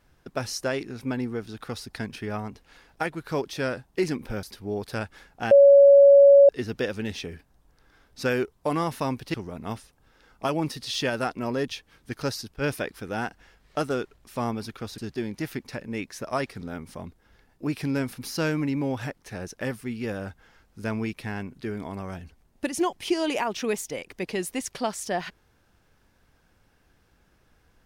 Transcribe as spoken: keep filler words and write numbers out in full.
the best state, as many rivers across the country aren't. Agriculture isn't personal to water and is a bit of an issue. So on our farm particular runoff, I wanted to share that knowledge. The cluster's perfect for that. Other farmers across the are doing different techniques that I can learn from. We can learn from so many more hectares every year than we can doing it on our own. But it's not purely altruistic, because this cluster